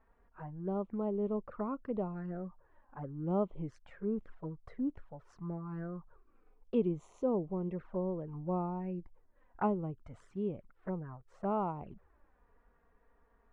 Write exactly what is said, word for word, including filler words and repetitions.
I love my little crocodile. I love his truthful, toothful smile. It is so wonderful and wide. I like to see it from outside.